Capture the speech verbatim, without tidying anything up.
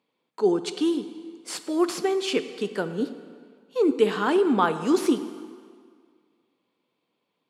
coach کی sports مین شپ کی کمی انتہائی مایوسی